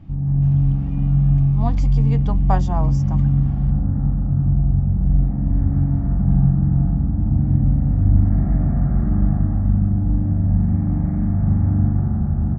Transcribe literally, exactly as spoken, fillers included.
Мультики в ютуб, пожалуйста.